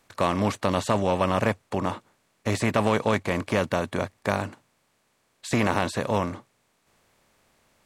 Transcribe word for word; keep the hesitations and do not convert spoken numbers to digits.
matkaan mustana savuavana reppuna, ei siitä voi oikein kieltäytyäkään. Siinähän se on.